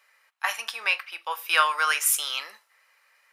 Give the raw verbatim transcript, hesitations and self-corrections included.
I think you make people feel really seen.